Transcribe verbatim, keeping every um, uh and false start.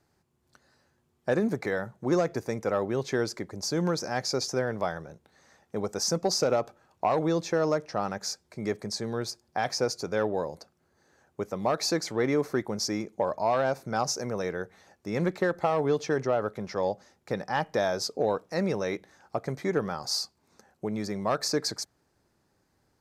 At Invacare, we like to think that our wheelchairs give consumers access to their environment, and with a simple setup, our wheelchair electronics can give consumers access to their world. With the Mark six radio frequency or R F mouse emulator, the Invacare Power Wheelchair Driver Control can act as or emulate a computer mouse. When using Mark six